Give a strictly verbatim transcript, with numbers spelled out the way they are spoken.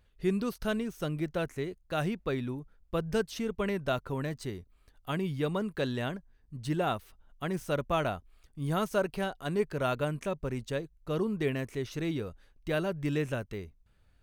हिंदुस्थानी संगीताचे काही पैलू पद्धतशीरपणे दाखवण्याचे आणि यमन कल्याण, जिलाफ आणि सरपाडा ह्यांसारख्या अनेक रागांचा परिचय करून देण्याचे श्रेय त्याला दिले जाते.